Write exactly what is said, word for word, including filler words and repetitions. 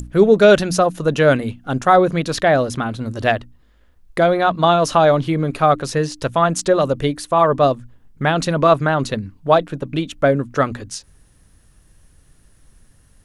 Who will gird himself for the journey, and try with me to scale this mountain of the dead? Going up miles high on human carcasses, to find still other peaks far above, mountain above mountain, white with the bleached bone of drunkards.